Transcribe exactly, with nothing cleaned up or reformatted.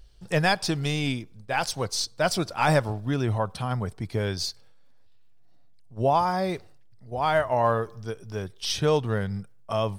And that to me, that's what's that's what I have a really hard time with, because why why are the the children of